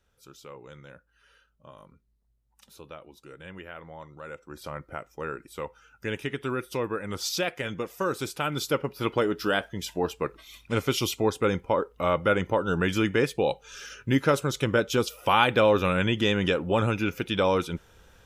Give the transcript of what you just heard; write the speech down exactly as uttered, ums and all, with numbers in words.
or so in there. Um, so that was good. And we had him on right after we signed Pat Flaherty. So we're going to kick it to Rich Stoiber in a second. But first, it's time to step up to the plate with DraftKings Sportsbook, an official sports betting part, uh, betting partner of Major League Baseball. New customers can bet just five dollars on any game and get one hundred fifty dollars in